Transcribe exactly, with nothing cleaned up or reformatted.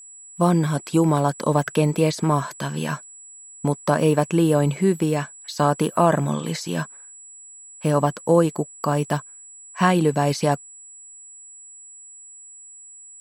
Vanhat jumalat ovat kenties mahtavia, mutta eivät liioin hyviä, saati armollisia. He ovat oikukkaita, häilyväisiä